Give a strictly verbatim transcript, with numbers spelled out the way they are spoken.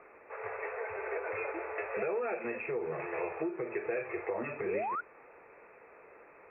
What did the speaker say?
Да ладно, чё вам, путь по-китайски вполне приличный.